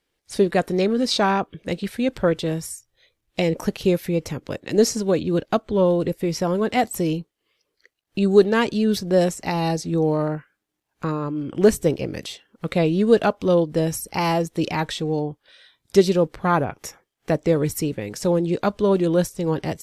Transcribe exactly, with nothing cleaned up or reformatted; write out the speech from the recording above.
So we've got the name of the shop. Thank you for your purchase. And click here for your template. And this is what you would upload if you're selling on Etsy. You would not use this as your um, listing image. Okay, you would upload this as the actual digital product that they're receiving. So when you upload your listing on Etsy,